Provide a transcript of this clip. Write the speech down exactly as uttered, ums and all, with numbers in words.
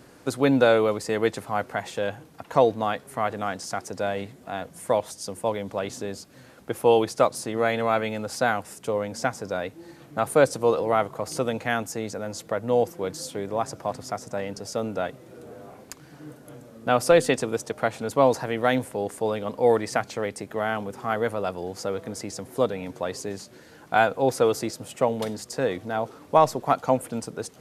This window where we see a ridge of high pressure, a cold night, Friday night to Saturday, uh, frosts and fog in places, before we start to see rain arriving in the south during Saturday. Now, first of all, it will arrive across southern counties and then spread northwards through the latter part of Saturday into Sunday. Now, associated with this depression as well as heavy rainfall falling on already saturated ground with high river levels, so we're going to see some flooding in places. Uh, also, we'll see some strong winds too. Now, whilst we're quite confident that this